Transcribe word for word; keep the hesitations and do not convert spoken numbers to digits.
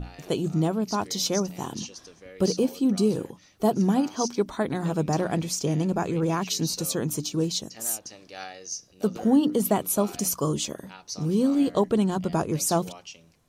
that you've never thought to share with them. But if you do, that might help your partner have a better understanding about your reactions to certain situations. The point is that self-disclosure, really opening up about yourself